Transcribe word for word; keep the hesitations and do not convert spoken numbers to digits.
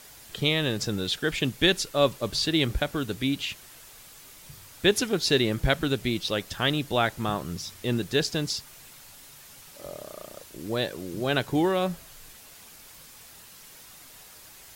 can, and it's in the description. Bits of obsidian pepper the beach. Bits of obsidian pepper the beach like tiny black mountains. In the distance, uh, Wenakura.